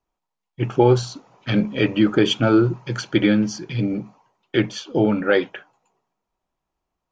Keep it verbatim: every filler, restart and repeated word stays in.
It was an educational experience in its own right.